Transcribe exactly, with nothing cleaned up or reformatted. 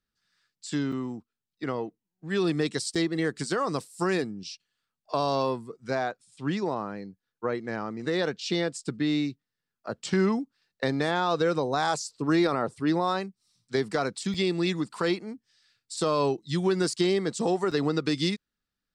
to, you know, really make a statement here, because they're on the fringe of that three line right now. I mean, they had a chance to be a two, and now they're the last three on our three line. They've got a two-game lead with Creighton. So you win this game, it's over. They win the Big East.